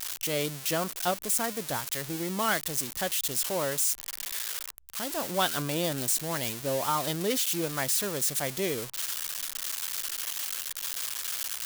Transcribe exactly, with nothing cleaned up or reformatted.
Jade jumped up beside the doctor, who remarked as he touched his horse, "I don't want a man this morning, though I'll enlist you in my service if I do."